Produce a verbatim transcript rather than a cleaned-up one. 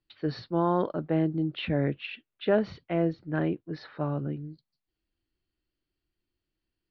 the small abandoned church just as night was falling.